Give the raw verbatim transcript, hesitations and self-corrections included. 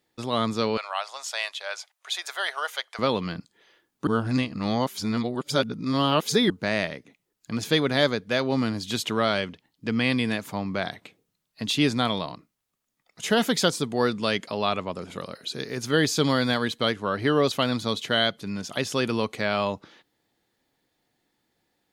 Alonso and Roselyn Sanchez precedes a very horrific development. We're hitting off, and then we're off, see your bag. And as fate would have it, that woman has just arrived, demanding that phone back. And she is not alone. Traffic sets the board like a lot of other thrillers. It's very similar in that respect, where our heroes find themselves trapped in this isolated locale.